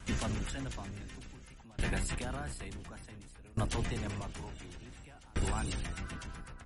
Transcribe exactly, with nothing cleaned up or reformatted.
Produsen familtu politik Madagaskara sa edukasyoni seruna toten yang makrofi Rika Arwani.